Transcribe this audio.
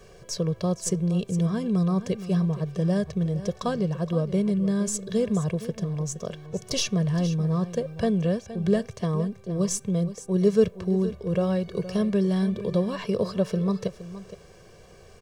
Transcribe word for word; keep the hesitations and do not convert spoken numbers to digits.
سلطات سيدني إنه هاي المناطق فيها معدلات من انتقال العدوى بين الناس غير معروفة المصدر، وبتشمل هاي المناطق بنريث وبلاك تاون وويستميد وليفربول ورايد وكامبرلاند وضواحي أخرى في المنطقة.